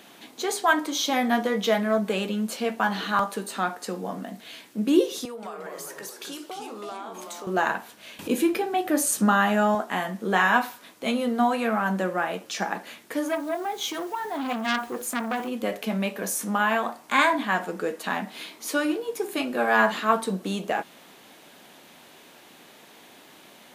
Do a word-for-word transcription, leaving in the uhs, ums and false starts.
Just want to share another general dating tip on how to talk to women. Be humorous, because people love to laugh. If you can make her smile and laugh, then you know you're on the right track. Because a woman, she'll want to hang out with somebody that can make her smile and have a good time. So you need to figure out how to be that.